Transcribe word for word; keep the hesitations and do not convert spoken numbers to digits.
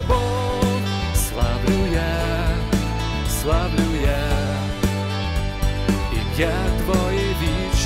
Бог, славлю я, славлю я ім'я Твоє вічне.